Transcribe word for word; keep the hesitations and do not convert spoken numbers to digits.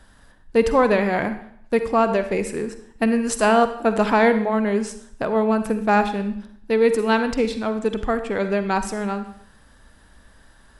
They tore their hair, they clawed their faces, and in the style of the hired mourners that were once in fashion, they raised a lamentation over the departure of their master and uncle.